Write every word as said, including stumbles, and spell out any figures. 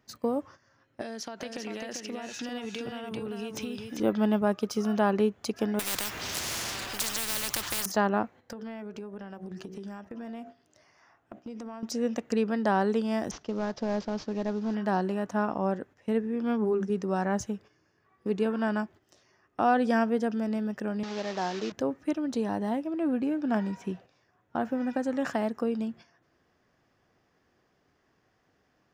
उसको सौते कर लिया। इसके बाद मैंने वीडियो बनाना भूल गई थी। जब मैंने बाकी चीज़ें डाली, चिकन वगैरह, जिंजर गार्लिक का पेस्ट डाला, तो मैं वीडियो बनाना भूल गई थी। यहाँ पे मैंने अपनी तमाम चीज़ें तकरीबन डाल दी हैं। इसके बाद सोया सॉस वगैरह भी मैंने डाल लिया था और फिर भी मैं भूल गई दोबारा से वीडियो बनाना। और यहाँ पे जब मैंने मैकरोनी वगैरह डाल दी तो फिर मुझे याद आया कि मैंने वीडियो भी बनानी थी और फिर मैंने कहा चले खैर कोई नहीं।